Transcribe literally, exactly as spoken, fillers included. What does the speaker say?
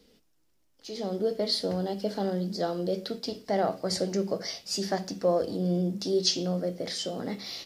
Ci sono due persone che fanno gli zombie, tutti, però questo gioco si fa tipo in dieci nove persone